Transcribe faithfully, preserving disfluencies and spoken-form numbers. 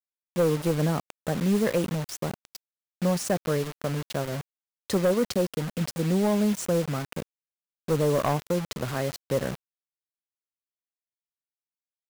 They were given up, but neither ate nor slept, nor separated from each other, till they were taken into the New Orleans slave market, where they were offered to the highest bidder.